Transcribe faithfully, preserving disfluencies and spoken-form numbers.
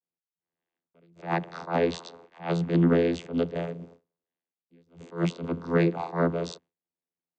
but that Christ has been raised from the dead. He is the first of a great harvest.